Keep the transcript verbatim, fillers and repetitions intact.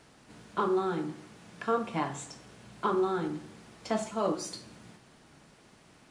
Online. Comcast. Online. Test host.